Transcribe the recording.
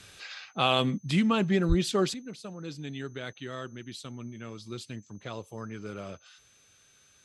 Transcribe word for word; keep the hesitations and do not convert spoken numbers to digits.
Um, do you mind being a resource, even if someone isn't in your backyard, maybe someone, you know, is listening from California that, uh,